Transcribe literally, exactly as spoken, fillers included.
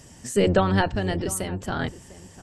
They don't happen at the same time.